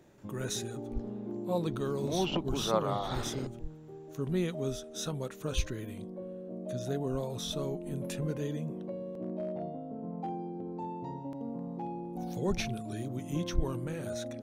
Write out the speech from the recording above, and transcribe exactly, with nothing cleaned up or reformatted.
aggressive. All the girls were so impressive. For me, it was somewhat frustrating because they were all so intimidating. Fortunately, we each wore a mask.